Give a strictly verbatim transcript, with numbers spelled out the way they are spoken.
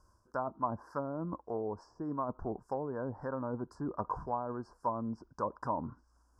Start my firm or see my portfolio, head on over to acquirers funds dot com.